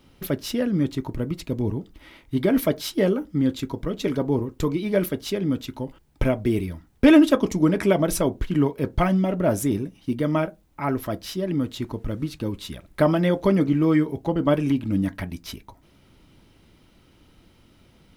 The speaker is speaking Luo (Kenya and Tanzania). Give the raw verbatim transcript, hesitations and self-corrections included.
achiel mia ochiko prabich gaboro, higa aluf achiel mia ochiko prauchiel gaboro to gi higa aluf achiel mia ochiko prabiriyo. Pele nochako tugo ne klab mar Sao Paulo e pany mar Brazil higa mar aluf achiel mia ochiko prabich gauchiel, kama ne okonyo gi loyo okombe mar lig no nyaka dichiko.